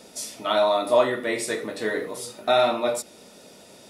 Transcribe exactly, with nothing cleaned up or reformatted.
nylons, all your basic materials. Um, let's